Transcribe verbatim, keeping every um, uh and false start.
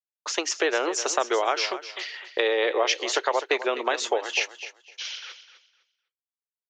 sem esperança, sabe, eu acho. É, eu acho que isso acaba pegando mais forte.